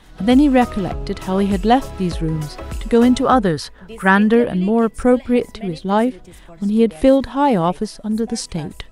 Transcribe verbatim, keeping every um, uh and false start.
Then he recollected how he had left these rooms to go into others, grander and more appropriate to his life, when he had filled high office under the state.